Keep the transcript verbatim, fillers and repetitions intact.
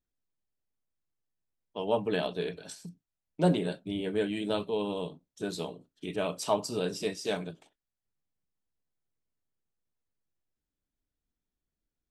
我忘不了这个。那你呢？你有没有遇到过这种比较超自然现象的？